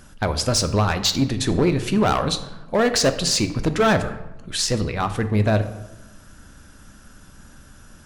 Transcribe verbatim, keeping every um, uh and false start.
I was thus obliged either to wait a few hours or accept a seat with the driver, who civilly offered me that